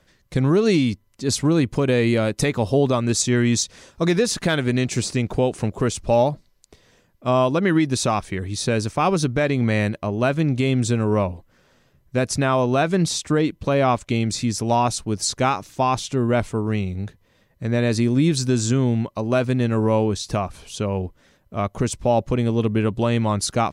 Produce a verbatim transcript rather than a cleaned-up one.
can really just really put a uh, take a hold on this series. Okay, this is kind of an interesting quote from Chris Paul. Uh, let me read this off here. He says, if I was a betting man, eleven games in a row. That's now eleven straight playoff games he's lost with Scott Foster refereeing. And then as he leaves the Zoom, eleven in a row is tough. So uh, Chris Paul putting a little bit of blame on Scott